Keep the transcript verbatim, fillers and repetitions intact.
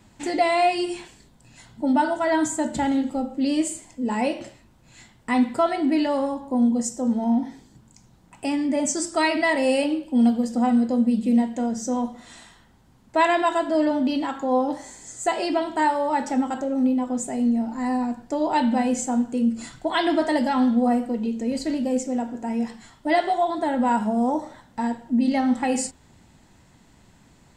today. Kung bago ka lang sa channel ko, please like and comment below kung gusto mo. And then subscribe na rin kung nagustuhan mo tong video na to. So, para makatulong din ako sa ibang tao at siya makatulong din ako sa inyo uh, to advise something kung ano ba talaga ang buhay ko dito. Usually guys, wala po tayo. Wala po akong trabaho at bilang high school